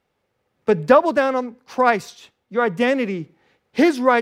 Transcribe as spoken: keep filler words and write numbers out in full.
But double down on Christ, your identity, His right